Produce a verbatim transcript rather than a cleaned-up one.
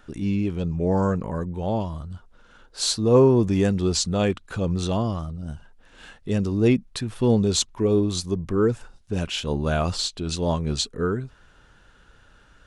Eve and morn are gone, slow the endless night comes on, and late to fullness grows the birth that shall last as long as earth.